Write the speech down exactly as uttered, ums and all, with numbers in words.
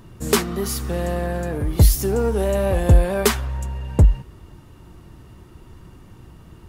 In despair, are you still there?